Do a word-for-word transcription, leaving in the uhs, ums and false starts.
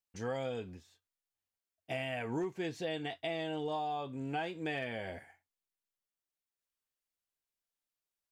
Drugs, and Rufus and the Analog Nightmare.